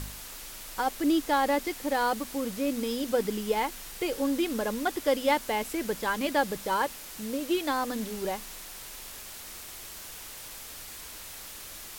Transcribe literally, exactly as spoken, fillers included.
अपनी कारा च खराब पुर्जे नेईं बदलियै ते उं'दी मरम्मत करियै पैसे बचाने दा बचार मिगी नामंजूर ऐ।